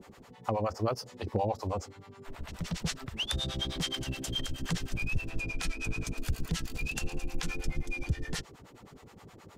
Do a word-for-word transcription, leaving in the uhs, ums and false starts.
Aber weißt du was? Ich brauche sowas.